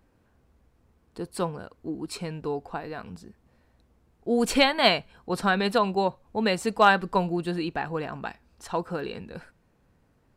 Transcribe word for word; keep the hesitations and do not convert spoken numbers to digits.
就中了五千多块这样子。五千欸，我从来没中过，我每次挂在公估就是一百或两百，超可怜的。